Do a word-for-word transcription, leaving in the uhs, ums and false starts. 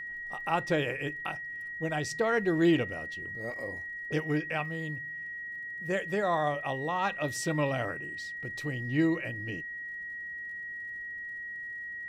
I'll tell you, it, I, when I started to read about you, uh-oh, it was, I mean, there there are a lot of similarities between you and me.